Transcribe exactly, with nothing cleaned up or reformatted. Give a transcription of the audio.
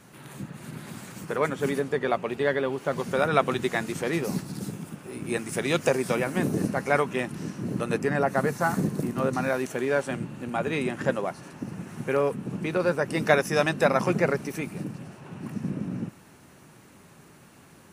Pero bueno, es evidente que la política que le gusta a Cospedal es la política en diferido. Y en diferido territorialmente. Está claro que donde tiene la cabeza, y no de manera diferida, es en, en Madrid y en Génova. Pero pido desde aquí encarecidamente a Rajoy que rectifique.